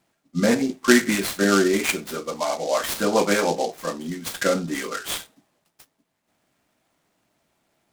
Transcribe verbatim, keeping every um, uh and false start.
Many previous variations of the model are still available from used gun dealers.